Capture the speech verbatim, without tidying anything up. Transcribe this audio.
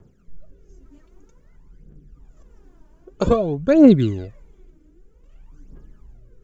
Oh, baby!